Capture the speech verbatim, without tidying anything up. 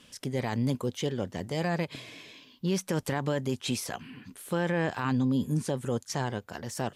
Deschiderea negocierilor de aderare este o treabă decisă. Fără a numi însă vreo țară care s-ar